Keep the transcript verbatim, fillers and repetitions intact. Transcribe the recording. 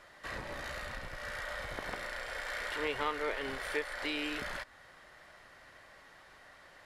three hundred fifty